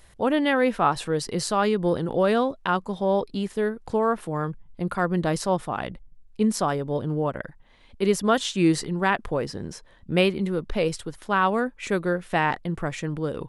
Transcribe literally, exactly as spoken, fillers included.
Ordinary phosphorus is soluble in oil, alcohol, ether, chloroform, and carbon disulfide, insoluble in water. It is much used in rat poisons, made into a paste with flour, sugar, fat, and Prussian blue.